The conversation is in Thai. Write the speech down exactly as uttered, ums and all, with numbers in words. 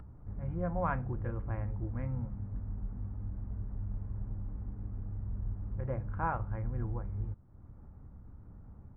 ไอ้เหี้ยเมื่อวานกูเจอแฟนกูแม่งไปแดกข้าวใครก็ไม่รู้ไอ้